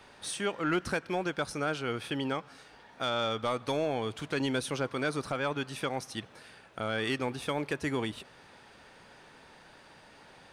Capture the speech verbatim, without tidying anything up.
sur le traitement des personnages féminins euh, bah, dans toute l'animation japonaise au travers de différents styles euh, et dans différentes catégories.